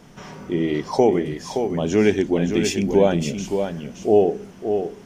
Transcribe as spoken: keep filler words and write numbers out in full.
eh, jóvenes, jóvenes mayores de cuarenta y cinco años, años o, o